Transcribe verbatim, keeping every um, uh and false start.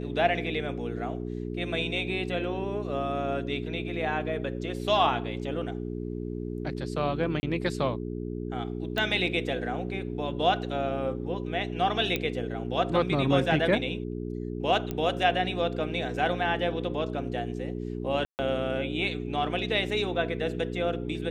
उदाहरण के लिए मैं बोल रहा हूँ कि महीने के चलो देखने के लिए आ गए बच्चे सौ आ गए, चलो ना, अच्छा सौ आ गए महीने के सौ, हाँ उतना मैं लेके चल रहा हूँ कि बहुत वो मैं नॉर्मल लेके चल रहा हूँ, बहुत कम भी नहीं बहुत ज़्यादा भी नहीं, बहुत बहुत ज़्यादा नहीं बहुत कम नहीं, हज़ारों में आ जाए वो तो बहुत कम चांस है। और ये नॉर्मली तो ऐसे ही होगा कि दस बच्चे और बीस